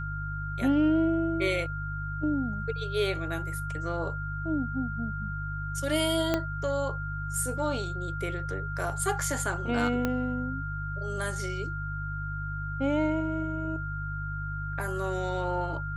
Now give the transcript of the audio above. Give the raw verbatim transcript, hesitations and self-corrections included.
うやっーん。て、うん。フリーゲームなんですけど、うん、うん、それとすごい似てるというか、作者さうん。んがえー。同じ、えー。あのー